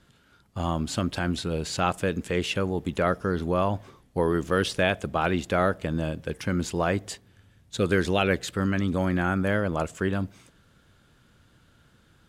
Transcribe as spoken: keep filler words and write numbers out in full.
Um, sometimes the soffit and fascia will be darker as well, or reverse that, the body's dark and the, the trim is light. So there's a lot of experimenting going on there, a lot of freedom.